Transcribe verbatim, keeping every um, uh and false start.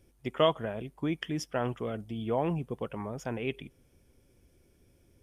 The crocodile quickly sprang toward the young hippopotamus and ate it.